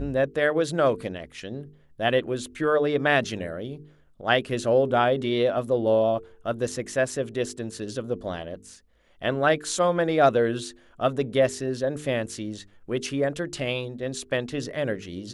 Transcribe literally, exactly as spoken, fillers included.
that there was no connection, that it was purely imaginary, like his old idea of the law of the successive distances of the planets, and like so many others of the guesses and fancies which he entertained and spent his energies